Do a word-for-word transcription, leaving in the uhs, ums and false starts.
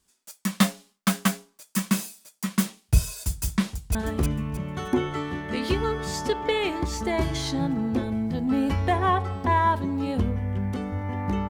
There used to be a station underneath that avenue.